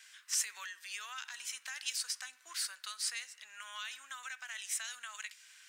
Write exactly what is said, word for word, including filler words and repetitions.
se volvió a licitar y eso está en curso. Entonces no hay una obra paralizada, una obra